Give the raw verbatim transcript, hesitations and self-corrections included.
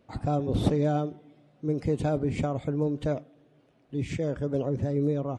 أحكام الصيام من كتاب الشرح الممتع للشيخ ابن عثيمين